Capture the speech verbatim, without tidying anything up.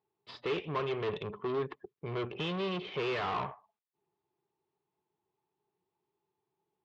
State monument includes Mukini Heiau.